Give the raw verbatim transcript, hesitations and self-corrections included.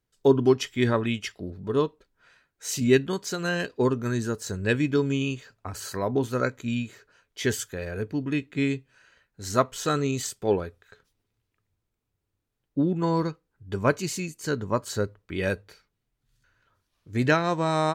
odbočky Havlíčkův Brod, Sjednocené organizace nevidomých a slabozrakých České republiky, zapsaný spolek. Únor dva tisíce dvacet pět. Vydává